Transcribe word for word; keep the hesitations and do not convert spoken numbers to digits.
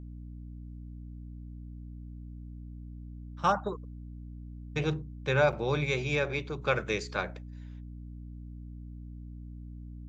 हाँ तो देखो, तेरा गोल यही है अभी, तो कर दे स्टार्ट।